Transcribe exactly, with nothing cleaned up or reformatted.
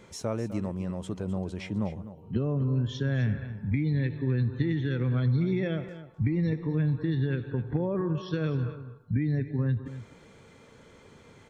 sale din o mie nouă sute nouăzeci și nouă. Domnul să binecuvânteze România, binecuvânteze poporul său, binecuvânteze